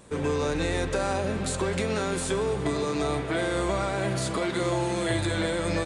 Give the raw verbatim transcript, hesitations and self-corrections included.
Было не так, скольким на все было наплевать, сколько увидели.